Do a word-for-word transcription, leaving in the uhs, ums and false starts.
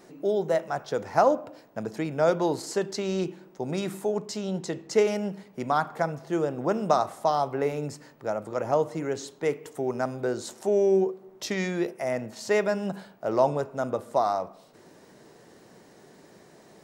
all that much of help. Number three, Noble City. For me, fourteen to ten. He might come through and win by five lengths. But I've got a healthy respect for numbers four, two, and seven, along with number five.